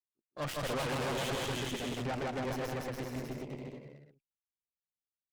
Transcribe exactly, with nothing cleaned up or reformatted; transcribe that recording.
أشهر واحد